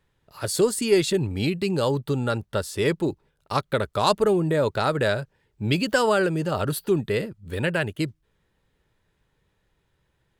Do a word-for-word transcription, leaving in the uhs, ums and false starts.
association meeting అవుతున్నంత సేపు అక్కడ కాపురం ఉండే ఒకావిడ మిగతా వాళ్ళ మీద అరుస్తుంటే వినడానికి